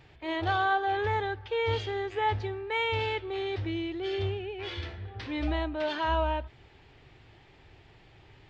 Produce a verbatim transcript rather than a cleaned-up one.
And all the little kisses that you made me believe. Remember how I